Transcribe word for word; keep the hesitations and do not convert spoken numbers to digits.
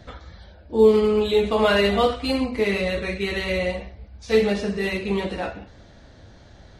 un linfoma de Hodgkin que requiere seis meses de quimioterapia.